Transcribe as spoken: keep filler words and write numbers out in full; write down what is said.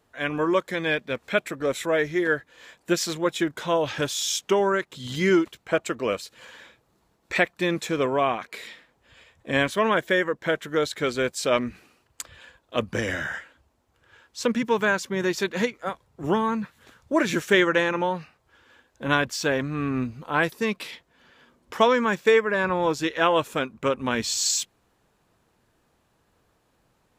and we're looking at the petroglyphs right here. This is what you'd call historic Ute petroglyphs, pecked into the rock. And it's one of my favorite petroglyphs because it's um, a bear. Some people have asked me, they said, hey, uh, Ron, what is your favorite animal? And I'd say, hmm, I think probably my favorite animal is the elephant, but my